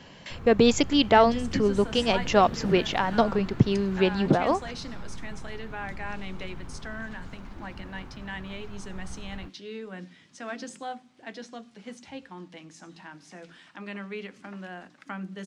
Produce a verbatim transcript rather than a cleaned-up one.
You're basically down to looking at jobs which are not going to pay you really uh, well. Translation, it was translated by a guy named David Stern, I think like in nineteen ninety-eight. He's a Messianic Jew, and so I just love I just love his take on things sometimes. So I'm going to read it from the from this